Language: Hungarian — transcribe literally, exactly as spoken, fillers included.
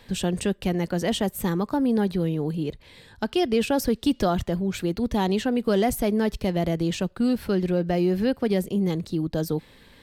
Csökkennek az esetszámok, ami nagyon jó hír. A kérdés az, hogy kitart-e húsvét után is, amikor lesz egy nagy keveredés a külföldről bejövők vagy az innen kiutazók